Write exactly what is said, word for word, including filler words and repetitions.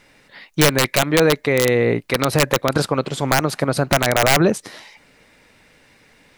Y en el cambio de que, que no sé, te encuentres con otros humanos que no sean tan agradables,